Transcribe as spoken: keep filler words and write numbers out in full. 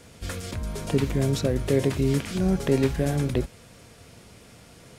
telegram site එකට ගිහිල්ලා telegram